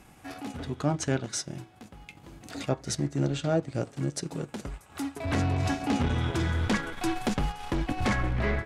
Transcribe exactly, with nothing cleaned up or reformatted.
Du, ganz ehrlich sein. Ich glaube, das mit deiner Scheidung hat dir nicht so gut getan.